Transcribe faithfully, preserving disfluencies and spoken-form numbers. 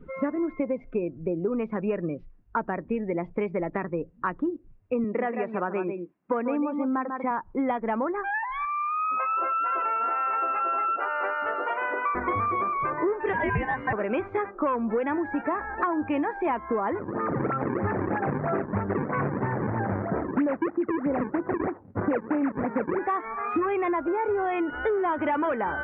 ¿Saben ustedes que de lunes a viernes, a partir de las tres de la tarde, aquí, en Radio, Radio Sabadell, Sabadell, ponemos en marcha la Gramola? Un programa de sobremesa con buena música, aunque no sea actual. Los éxitos de las décadas sesenta setenta suenan a diario en La Gramola.